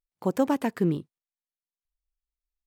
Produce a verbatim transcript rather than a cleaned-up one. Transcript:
言葉巧み。